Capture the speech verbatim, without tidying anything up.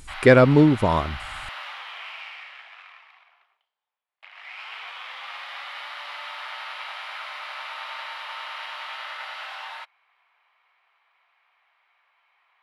Get a move on.